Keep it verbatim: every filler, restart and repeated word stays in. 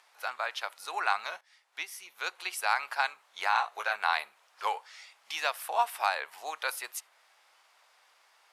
Staatsanwaltschaft so lange, bis sie wirklich sagen kann, ja oder nein. So, dieser Vorfall, wo das jetzt